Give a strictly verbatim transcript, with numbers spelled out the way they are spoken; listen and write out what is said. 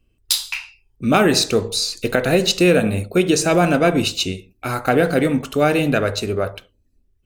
Maristops ekataho ekiterane kwegyesa abaana b'abaishiki aha kabi akari omu kutwara enda bakiri bato.